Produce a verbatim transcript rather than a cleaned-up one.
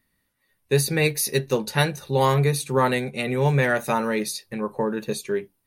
This makes it the tenth longest running annual marathon race in recorded history.